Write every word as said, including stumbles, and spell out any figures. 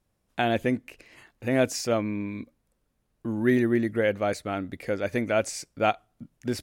And I think I think that's some really, really great advice, man, because I think that's that this